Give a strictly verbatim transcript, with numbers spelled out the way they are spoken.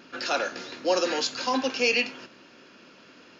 cutter, one of the most complicated